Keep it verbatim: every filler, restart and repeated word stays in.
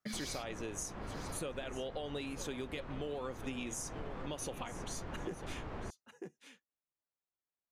exercises, so that will only so you'll get more of these muscle fibers.